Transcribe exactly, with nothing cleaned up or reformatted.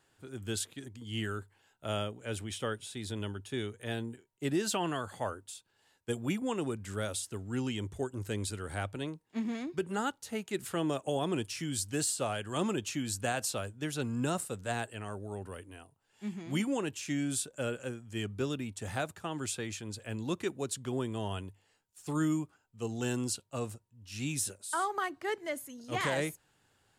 this year uh, as we start season number two. And it is on our hearts that we want to address the really important things that are happening, mm-hmm. but not take it from, a, oh, I'm going to choose this side or I'm going to choose that side. There's enough of that in our world right now. Mm-hmm. We want to choose uh, uh, the ability to have conversations and look at what's going on through the lens of Jesus. Oh, my goodness, yes. Okay?